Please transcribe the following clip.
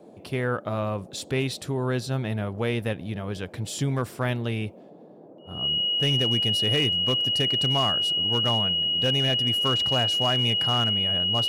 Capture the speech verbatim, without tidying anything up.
care of space tourism in a way that, you know, is a consumer-friendly um, thing that we can say, hey, book the ticket to Mars. We're going. It doesn't even have to be first class. Fly me economy. Unless